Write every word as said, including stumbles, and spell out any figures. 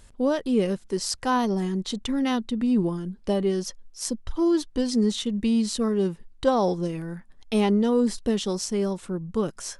What if the Skyland should turn out to be one? That is, suppose business should be sort of dull there, and no special sale for books.